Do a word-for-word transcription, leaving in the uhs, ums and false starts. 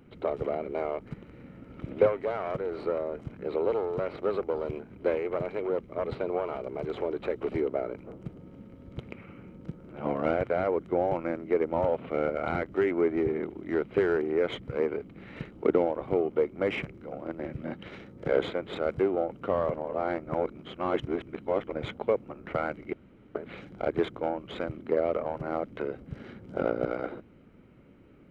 to talk about it now. Bill Goud is uh, is a little less visible than Dave, but I think we ought to send one of them. I just wanted to check with you about it. All right, I would go on and get him off. Uh, I agree with you, your theory yesterday that we don't want a whole big mission going. And uh, uh, since I do want Carl lying out and snatch this before this equipment trying to get, I just go and send Goud on out to. Uh,